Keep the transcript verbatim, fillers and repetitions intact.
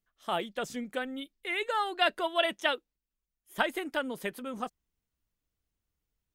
履いた瞬間に笑顔がこぼれちゃう最先端の節分ファッ